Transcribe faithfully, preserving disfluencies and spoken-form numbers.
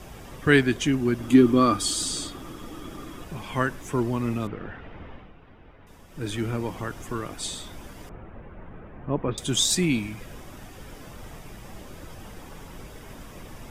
Pray that you would give us a heart for one another as you have a heart for us. Help us to see